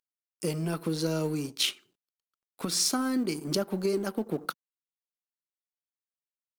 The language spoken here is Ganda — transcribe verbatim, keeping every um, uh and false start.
ennaku za wiiki. Ku Sande nja kugendako ku